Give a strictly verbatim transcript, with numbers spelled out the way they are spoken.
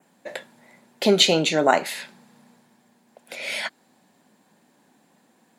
can change your life.